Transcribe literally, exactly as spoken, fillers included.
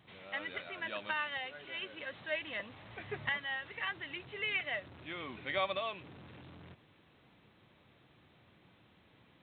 Ja, en we ja, zitten hier met jammer. een paar uh, crazy Australians. En uh, we gaan ze een liedje leren. Joe, daar gaan we dan.